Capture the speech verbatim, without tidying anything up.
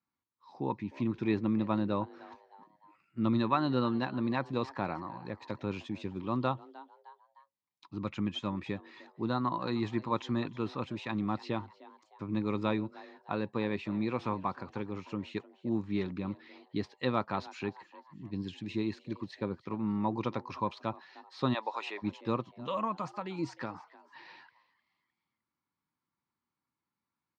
Chłopi, film, który jest nominowany do nominowany do nomina nominacji do Oscara, no, jakoś tak to rzeczywiście wygląda. Zobaczymy, czy to wam się uda. No, jeżeli popatrzymy, to jest oczywiście animacja pewnego rodzaju, ale pojawia się Mirosław Baka, którego rzeczywiście uwielbiam. Jest Ewa Kasprzyk, więc rzeczywiście jest kilku ciekawych, Małgorzata Koszłowska, Sonia Bohosiewicz, Dor Dorota Stalińska.